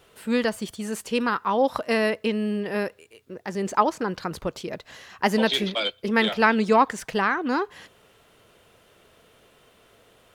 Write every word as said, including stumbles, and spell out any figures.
Gefühl, dass sich dieses Thema auch äh, in, äh, also ins Ausland transportiert. Also Auf jeden natürlich, Fall. ich meine, Ja. klar, New York ist klar, ne?